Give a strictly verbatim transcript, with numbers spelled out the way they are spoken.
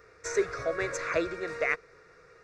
See comments hating and bad.